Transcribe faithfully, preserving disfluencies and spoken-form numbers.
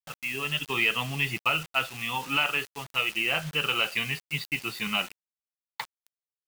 partido en el gobierno municipal asumió la responsabilidad de relaciones institucionales.